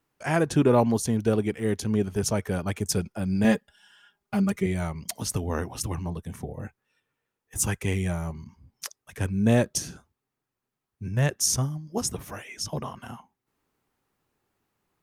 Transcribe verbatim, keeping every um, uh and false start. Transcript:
attitude that almost seems delegate air to me, that there's like a, like it's a, a net and like a, um, what's the word? What's the word I'm looking for? It's like a, um, like a net, net sum. What's the phrase? Hold on now.